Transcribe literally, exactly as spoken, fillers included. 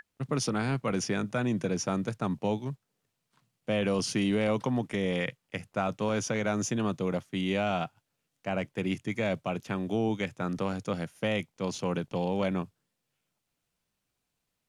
Los personajes me parecían tan interesantes tampoco, pero sí veo como que está toda esa gran cinematografía característica de Park Chan-wook, que están todos estos efectos, sobre todo, bueno,